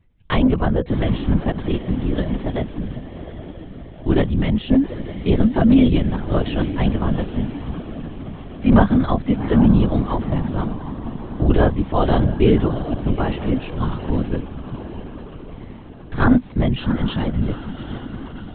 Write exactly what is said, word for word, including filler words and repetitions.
Eingewanderte Menschen vertreten ihre Interessen. Oder die Menschen, deren Familien nach Deutschland eingewandert sind. Sie machen auf Diskriminierung aufmerksam. Oder sie fordern Bildung, wie zum Beispiel Sprachkurse. Transmenschen entscheiden mit.